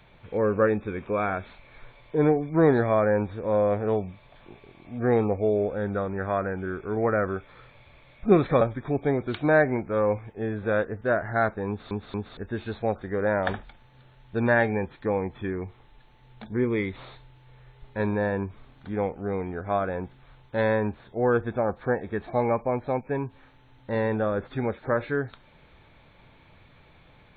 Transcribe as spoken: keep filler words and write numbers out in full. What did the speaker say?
or right into the glass. And it'll ruin your hot end. Uh, it'll ruin the whole end on your hot end or, or whatever. The cool thing with this magnet, though, is that if that happens, if this just wants to go down, the magnet's going to release, and then you don't ruin your hot end. And or if it's on a print, it gets hung up on something, and uh, it's too much pressure,